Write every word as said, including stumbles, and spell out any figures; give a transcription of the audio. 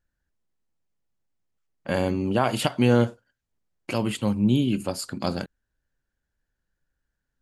Ähm, ja, ich habe mir, glaube ich, noch nie was gemacht. Also